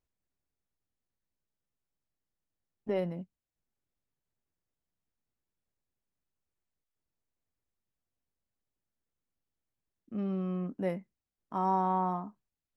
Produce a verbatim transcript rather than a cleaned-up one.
네네. 음, 네. 아,